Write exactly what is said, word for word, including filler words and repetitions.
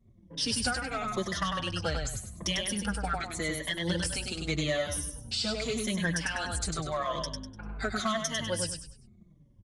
She started off with comedy clips, dancing performances, and lip-syncing videos, showcasing her talents to the world. Her content was